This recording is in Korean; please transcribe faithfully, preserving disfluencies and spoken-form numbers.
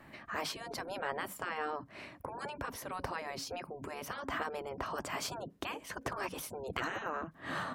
아쉬운 점이 많았어요. 굿모닝 팝스로 더 열심히 공부해서 다음에는 더 자신 있게 소통하겠습니다.